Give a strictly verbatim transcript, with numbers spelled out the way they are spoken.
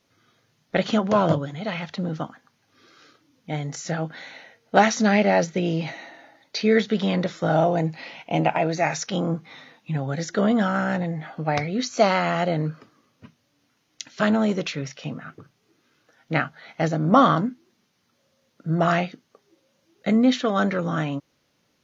but I can't wallow in it. I have to move on. And so last night, as the tears began to flow, and, and I was asking, you know, what is going on, and why are you sad? And finally, the truth came out. Now, as a mom, my initial underlying